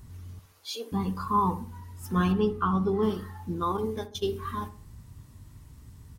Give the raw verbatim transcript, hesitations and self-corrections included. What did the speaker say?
She lay calm, smiling all the way, knowing that she had